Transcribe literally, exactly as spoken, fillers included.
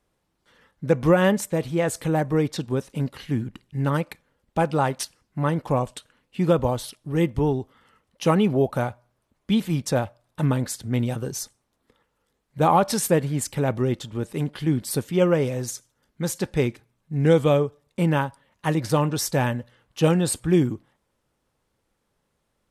The brands that he has collaborated with include Nike, Bud Light, Minecraft, Hugo Boss, Red Bull, Johnny Walker, Beefeater, amongst many others. The artists that he's collaborated with include Sophia Reyes, Mister Pig, Nervo, Enna, Alexandra Stan, Jonas Blue,